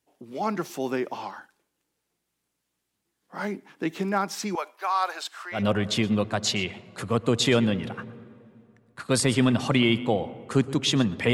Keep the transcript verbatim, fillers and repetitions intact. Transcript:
wonderful they are. Right? They cannot see what God has created. 너를 지은 것 같이 그것도 지었느니라. 그것의 힘은 허리에 있고 그 뚝심은 배에